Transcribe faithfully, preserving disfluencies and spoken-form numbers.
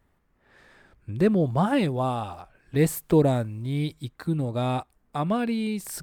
でも前はレストランに行くのがあまり好